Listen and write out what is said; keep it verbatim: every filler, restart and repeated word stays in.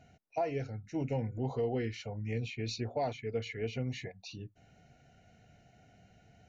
他也很注重如何为首年学习化学的学生选题。